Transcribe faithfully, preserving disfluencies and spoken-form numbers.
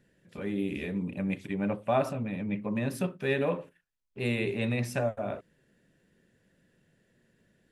Estoy en, en mis primeros pasos, en, mi- en mis comienzos, pero eh, en esa